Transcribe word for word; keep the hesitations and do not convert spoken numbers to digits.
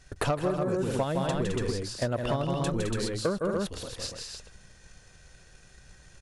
covered, covered with fine, fine twigs, twigs, and upon the twigs earth was placed.